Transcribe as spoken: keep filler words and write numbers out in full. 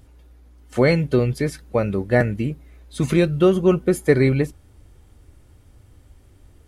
Fue entonces cuando Gandhi sufrió dos golpes terribles